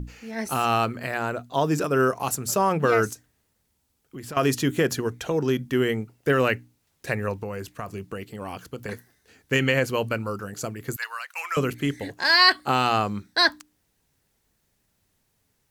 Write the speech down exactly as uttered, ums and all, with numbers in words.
Yes. Um, and all these other awesome songbirds. Yes. We saw these two kids who were totally doing, they were like ten-year-old boys probably breaking rocks, but they they may as well have been murdering somebody because they were like, oh, no, there's people. Ah. Um,